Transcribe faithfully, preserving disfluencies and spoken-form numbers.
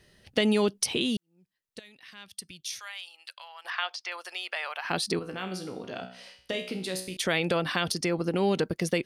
then your team don't have to be trained on how to deal with an eBay order, how to deal with an Amazon order. They can just be trained on how to deal with an order because they